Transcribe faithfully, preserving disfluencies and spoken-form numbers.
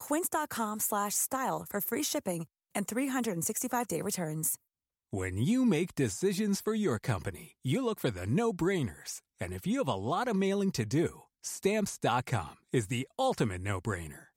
quince.com slash style for free shipping and three sixty-five day returns. When you make decisions for your company, you look for the no-brainers. And if you have a lot of mailing to do, Stamps dot com is the ultimate no-brainer.